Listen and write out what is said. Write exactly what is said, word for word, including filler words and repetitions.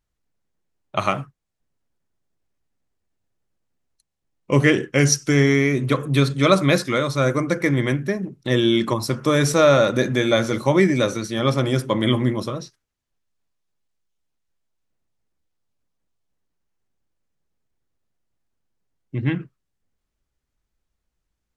Ajá. Ok, este, yo, yo, yo las mezclo, ¿eh? O sea, de cuenta que en mi mente el concepto de esa, de, de las del Hobbit y las del Señor de los Anillos para mí es lo mismo, ¿sabes? Ujú.